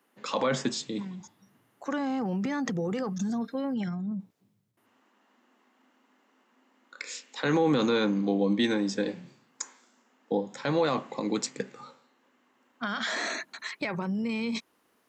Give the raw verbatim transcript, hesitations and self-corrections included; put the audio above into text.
가발 쓰지. 응. 그래, 원빈한테 머리가 무슨 소용이야. 탈모면은 뭐 원빈은 이제 뭐 탈모약 광고 찍겠다. 아, 야 맞네.